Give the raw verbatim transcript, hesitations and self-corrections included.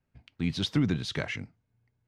leads us through the discussion.